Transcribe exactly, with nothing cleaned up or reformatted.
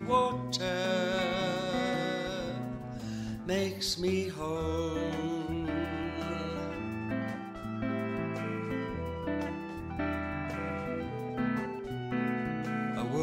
water makes me whole.